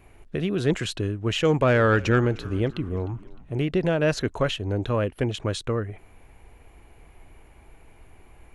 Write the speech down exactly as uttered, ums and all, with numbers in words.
That he was interested was shown by our adjournment to the empty room, and he did not ask a question until I had finished my story.